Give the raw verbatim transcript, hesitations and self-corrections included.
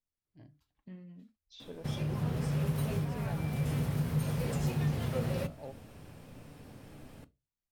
嗯嗯，是的，是的。呃，哦。